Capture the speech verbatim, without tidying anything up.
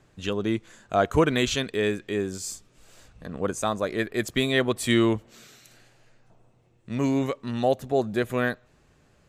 agility. Uh, coordination is, is, and what it sounds like, it, it's being able to move multiple different